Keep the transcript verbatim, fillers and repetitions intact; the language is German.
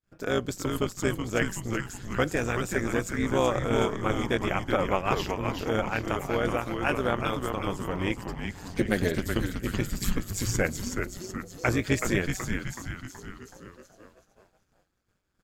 äh, bis zum fünfzehnten sechsten Könnte ja sein, dass der Gesetzgeber äh, mal wieder die Abda überrascht und äh, einen Tag vorher sagt, also wir haben uns noch was überlegt. Gib mir Geld. Ihr kriegt jetzt fünfzig Cent. Also ihr kriegt sie jetzt.